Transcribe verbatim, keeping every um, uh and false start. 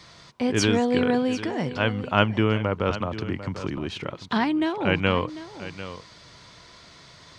It's it really, good. really it good. I'm I'm doing my best not to be completely stressed. I know. I know. I know. I know.